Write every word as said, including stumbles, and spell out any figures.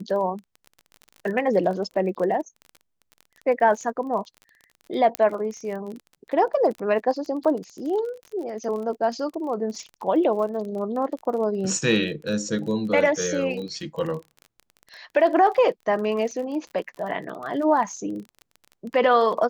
yo, al menos de las dos películas, que causa como la perdición. Creo que en el primer caso es de un policía y en el segundo caso como de un psicólogo, no, no, no recuerdo bien. Sí, el segundo Pero es de sí, un psicólogo. pero creo que también es una inspectora, ¿no? Algo así. Pero, o